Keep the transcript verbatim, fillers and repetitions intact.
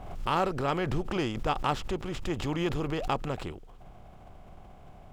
আর গ্রামে ঢুকলেই তা আষ্টে পৃষ্ঠে জড়িয়ে ধরবে আপনাকেও।